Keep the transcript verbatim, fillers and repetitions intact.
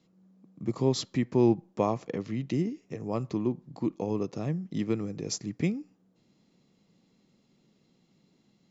Because people bath every day and want to look good all the time, even when they're sleeping?